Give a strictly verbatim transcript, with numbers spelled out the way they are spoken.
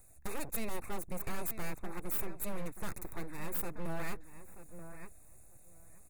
I hope Julian Crosby's ice bath will have a subduing effect upon her, said Laura.